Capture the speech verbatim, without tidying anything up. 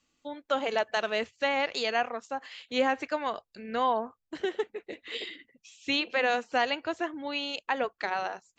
juntos el atardecer y era rosa y es así como, no. Sí, pero salen cosas muy alocadas